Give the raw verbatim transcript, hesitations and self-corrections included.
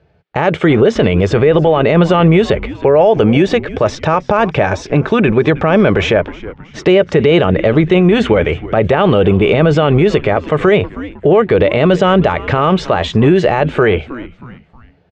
Ad-free listening is available on Amazon Music for all the music plus top podcasts included with your Prime membership. Stay up to date on everything newsworthy by downloading the Amazon Music app for free, or go to amazon dot com slash news ad free.